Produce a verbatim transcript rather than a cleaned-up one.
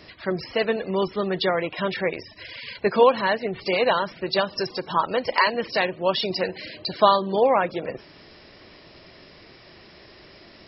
from seven Muslim-majority countries. The court has instead asked the Justice Department and the state of Washington to file more arguments